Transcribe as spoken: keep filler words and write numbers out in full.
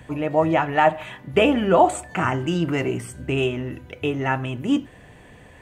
Hoy le voy a hablar de los calibres de la medida